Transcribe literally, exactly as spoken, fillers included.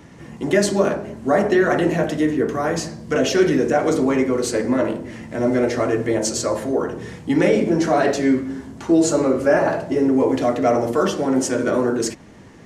And guess what? Right there, I didn't have to give you a price, but I showed you that that was the way to go to save money, and I'm going to try to advance the cell forward. You may even try to pull some of that into what we talked about on the first one instead of the owner discount.